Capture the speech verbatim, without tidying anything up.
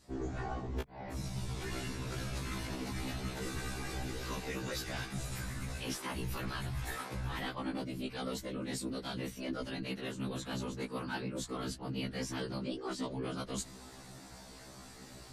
Copero Huesca. Estar informado. Aragón ha notificado este lunes un total de ciento treinta y tres nuevos casos de coronavirus correspondientes al domingo, según los datos